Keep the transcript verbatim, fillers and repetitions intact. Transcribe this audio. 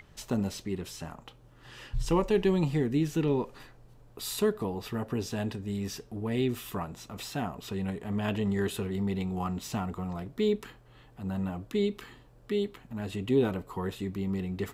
than the speed of sound. So what they're doing here, these little circles represent these wave fronts of sound. So, you know, imagine you're sort of emitting one sound going like beep, and then a beep, beep, and as you do that, of course, you'd be emitting diff